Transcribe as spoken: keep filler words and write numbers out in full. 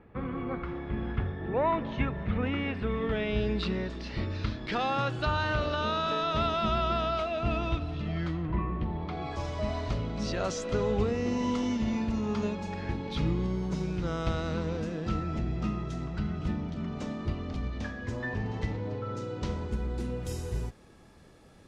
Won't you please arrange it? 'Cause I love you just the way you look tonight.